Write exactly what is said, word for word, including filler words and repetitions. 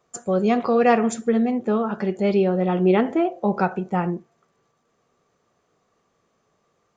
podían cobrar un suplemento a criterio del almirante o capitán.